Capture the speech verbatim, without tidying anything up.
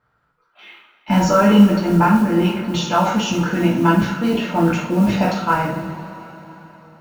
Er soll den mit dem Bann belegten staufischen König Manfred vom Thron vertreiben.